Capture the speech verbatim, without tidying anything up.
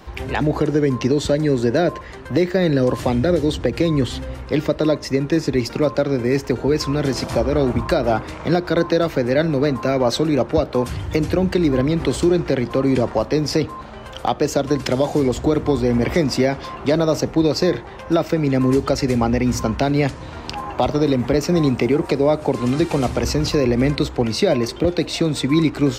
La mujer de veintidós años de edad deja en la orfandad a dos pequeños. El fatal accidente se registró la tarde de este jueves en una recicladora ubicada en la carretera federal noventa Basolo-Irapuato, en tronque Libramiento Sur en territorio irapuatense. A pesar del trabajo de los cuerpos de emergencia, ya nada se pudo hacer. La fémina murió casi de manera instantánea. Parte de la empresa en el interior quedó acordonada y con la presencia de elementos policiales, Protección Civil y Cruz